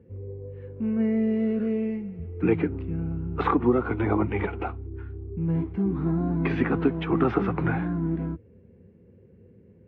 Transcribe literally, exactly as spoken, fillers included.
लेकिन उसको पूरा करने का मन नहीं करता। किसी का तो एक छोटा सा सपना है,